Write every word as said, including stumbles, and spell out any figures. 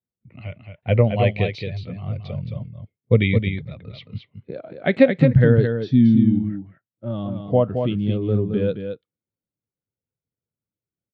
I, I don't I like don't it, like it on its own, own though. What do you what think do you about, about this one? Yeah, I could compare, compare it to um, um, Quadrophenia a little bit. bit.